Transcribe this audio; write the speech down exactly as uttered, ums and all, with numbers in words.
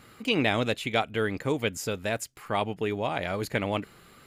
Thinking now that she got during COVID, so that's probably why. I always kind of wonder